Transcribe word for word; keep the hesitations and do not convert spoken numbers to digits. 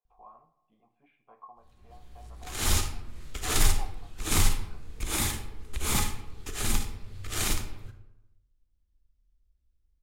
die inzwischen bei kommerziellen Sendern